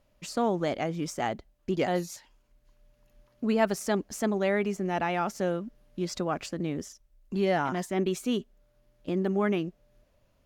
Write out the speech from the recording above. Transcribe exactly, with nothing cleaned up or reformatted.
soul lit, as you said, because yes. we have a sim- similarities in that I also used to watch the news. Yeah. M S N B C in the morning.